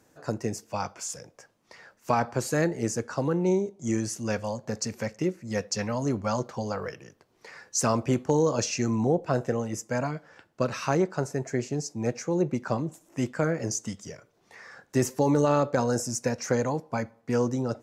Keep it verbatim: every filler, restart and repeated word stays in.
contains five percent. five percent is a commonly used level that's effective yet generally well tolerated. Some people assume more panthenol is better, but higher concentrations naturally become thicker and stickier. This formula balances that trade-off by building a